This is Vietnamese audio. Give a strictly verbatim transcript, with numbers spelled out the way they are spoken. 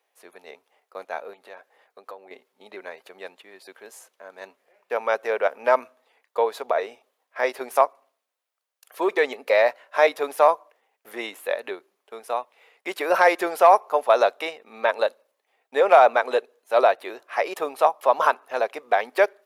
sự vinh hiển. Con tạ ơn Cha, con cầu nguyện những điều này trong danh Chúa Jesus Christ. Amen. Trong Ma-thi-ơ đoạn năm, câu số bảy, hay thương xót. Phước cho những kẻ hay thương xót, vì sẽ được thương xót. Cái chữ hay thương xót không phải là cái mạng lệnh. Nếu là mạng lệnh sẽ là chữ hãy thương xót, phẩm hạnh hay là cái bản chất